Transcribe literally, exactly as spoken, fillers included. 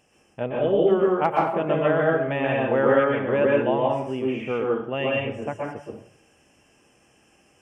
An older African-American man wearing a red long-sleeved shirt playing his saxophone.